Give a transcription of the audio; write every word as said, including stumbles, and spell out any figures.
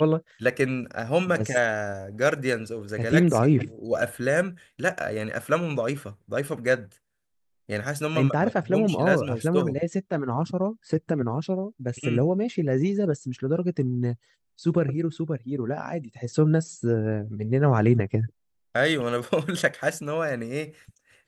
والله. لكن هم بس كجارديانز اوف ذا كتيم جالاكسي ضعيف. وافلام، لا يعني افلامهم ضعيفه ضعيفه بجد. يعني حاسس ان هم ما انت ما عارف افلامهم، لهمش اه لازمه افلامهم اللي وسطهم. هي ستة من عشرة، ستة من عشرة، بس اللي امم. هو ماشي لذيذة، بس مش لدرجة ان سوبر هيرو سوبر هيرو، لا عادي تحسهم ناس آه، مننا وعلينا كده. ايوه انا بقول لك حاسس ان هو يعني ايه،